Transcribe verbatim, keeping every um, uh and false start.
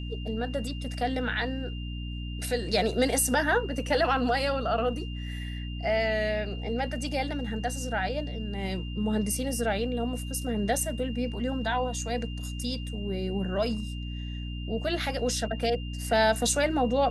المادة دي بتتكلم عن في ال- يعني من اسمها بتتكلم عن المية والأراضي. آه، المادة دي جاية لنا من هندسة زراعية، لأن المهندسين الزراعيين اللي هم في قسم هندسة دول بيبقوا ليهم دعوة شوية بالتخطيط و- والري وكل حاجة والشبكات. ف- فشوية الموضوع